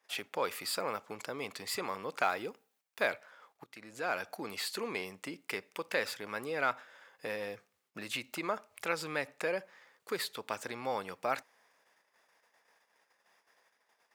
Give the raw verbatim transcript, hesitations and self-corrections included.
Poi fissare un appuntamento insieme a un notaio per utilizzare alcuni strumenti che potessero in maniera eh, legittima trasmettere questo patrimonio part-